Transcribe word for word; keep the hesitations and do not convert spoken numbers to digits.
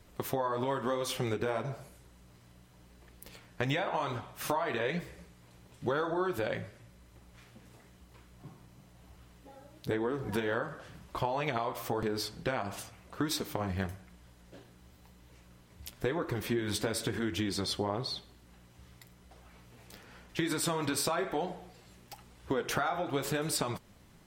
before our Lord rose from the dead. And yet on Friday, where were they? They were there calling out for his death. Crucify him. They were confused as to who Jesus was. Jesus' own disciple, who had traveled with him some